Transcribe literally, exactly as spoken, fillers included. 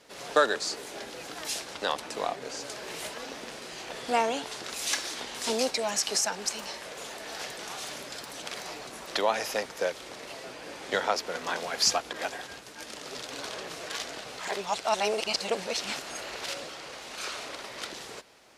Burgers. No, too obvious. Larry, I need to ask you something. Do I think that your husband and my wife slept together? Har du haft alla hemligheter, Robert?